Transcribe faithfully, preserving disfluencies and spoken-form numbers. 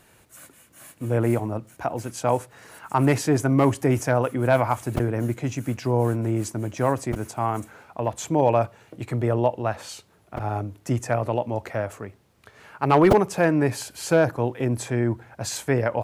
lily on the petals itself. And this is the most detail that you would ever have to do it in, because you'd be drawing these the majority of the time a lot smaller. You can be a lot less um, detailed, a lot more carefree. And now we want to turn this circle into a sphere, or